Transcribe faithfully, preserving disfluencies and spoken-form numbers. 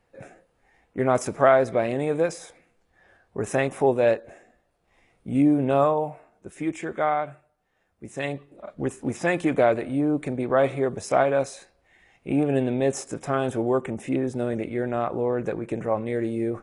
You're not surprised by any of this. We're thankful that you know the future, God. We thank, we thank you, God, that you can be right here beside us, even in the midst of times where we're confused, knowing that you're not, Lord, that we can draw near to you.